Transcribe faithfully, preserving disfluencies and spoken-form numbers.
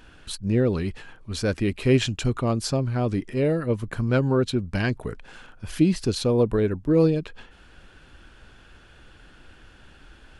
Nearly was that the occasion took on somehow the air of a commemorative banquet, a feast to celebrate a brilliant